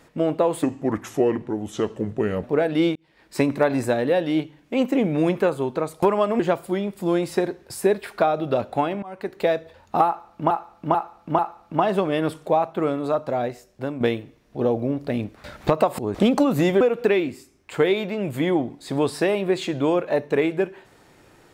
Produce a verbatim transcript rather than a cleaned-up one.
montar o seu portfólio para você acompanhar por ali, centralizar ele ali, entre muitas outras coisas. Formando, já fui influencer certificado da CoinMarketCap há ma, ma, ma, mais ou menos quatro anos atrás também, por algum tempo. Plataforma. Inclusive, número três, TradingView. Se você é investidor, é trader,